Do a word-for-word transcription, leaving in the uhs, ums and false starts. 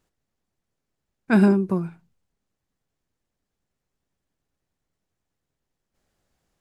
Aham, boa.